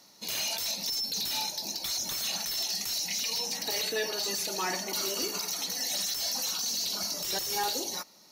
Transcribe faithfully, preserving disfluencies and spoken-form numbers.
High ఫ్లేమ్లో చేస్తే మాడిపోతుంది. ధనియాలు